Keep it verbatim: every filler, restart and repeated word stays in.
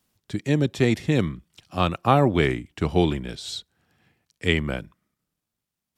to imitate Him on our way to holiness. Amen.